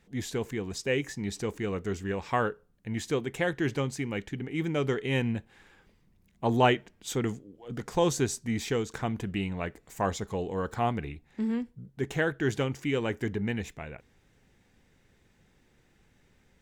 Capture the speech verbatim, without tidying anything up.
you still feel the stakes and you still feel like there's real heart, and you still, the characters don't seem like two, even though they're in a light sort of, the closest these shows come to being like farcical or a comedy, mm-hmm. the characters don't feel like they're diminished by that.